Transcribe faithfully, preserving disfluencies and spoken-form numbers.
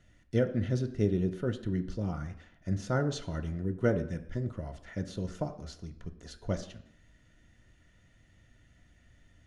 Ayrton hesitated at first to reply, and Cyrus Harding regretted that Pencroft had so thoughtlessly put this question.